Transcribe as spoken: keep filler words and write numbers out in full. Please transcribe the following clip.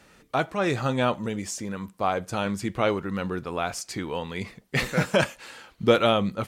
I've probably hung out, maybe seen him five times. He probably would remember the last two only. Okay. But um, a,